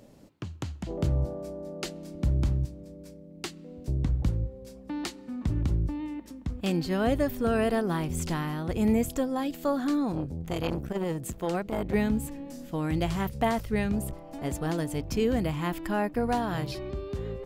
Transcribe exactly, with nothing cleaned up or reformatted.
Enjoy the Florida lifestyle in this delightful home that includes four bedrooms, four and a half bathrooms, as well as a two and a half car garage.